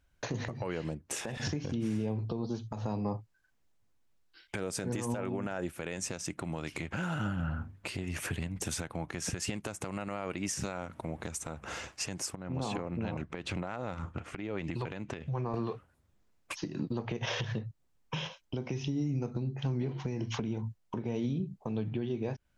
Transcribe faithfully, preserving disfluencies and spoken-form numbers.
obviamente. Sí, sí, autobuses pasando. Pero ¿sentiste Pero alguna diferencia así como de que, ¡ah! Qué diferente? O sea, como que se siente hasta una nueva brisa, como que hasta sientes una no, emoción en el no. pecho, nada, frío, Lo, indiferente. bueno, lo, sí, lo que, lo que sí noté un cambio fue el frío, porque ahí, cuando yo llegué,